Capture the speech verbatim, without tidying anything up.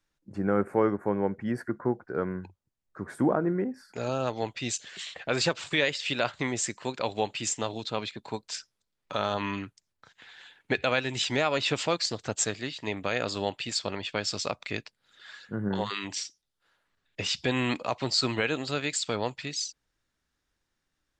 die neue Folge von One Piece geguckt. Ähm, guckst du Animes? Ah, One Piece. Also ich habe früher echt viele Animes geguckt, auch One Piece, Naruto habe ich geguckt. Ähm, Mittlerweile nicht mehr, aber ich verfolge es noch tatsächlich nebenbei. Also One Piece, weil ich weiß, was abgeht. Mhm. Und ich bin ab und zu im Reddit unterwegs bei One Piece.